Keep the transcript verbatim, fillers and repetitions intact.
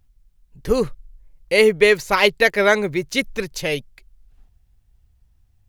धुः, एहि वेबसाइटक रङ्ग विचित्र छैक।